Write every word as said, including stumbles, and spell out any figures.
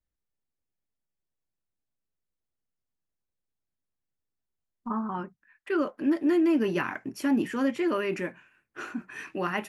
哦，这个那那那个眼儿，像你说的这个位置，我还